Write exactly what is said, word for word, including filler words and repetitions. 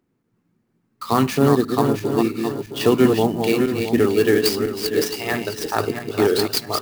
Contrary to common belief, children won't gain computer literacy, so this hand doesn't have a computer smart.